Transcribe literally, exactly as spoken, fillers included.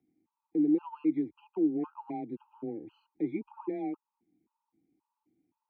In the Middle Ages, people weren't allowed to divorce. As you point out,